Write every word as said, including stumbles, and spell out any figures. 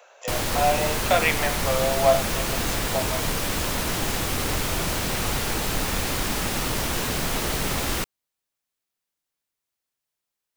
Yeah, I can't remember what the most common.